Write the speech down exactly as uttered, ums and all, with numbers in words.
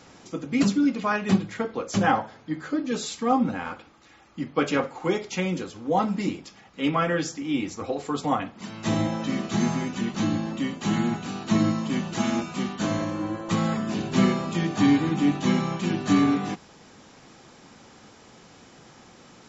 But the beat's really divided into triplets. Now, you could just strum that, but you have quick changes. One beat, A minors to E's, the whole first line.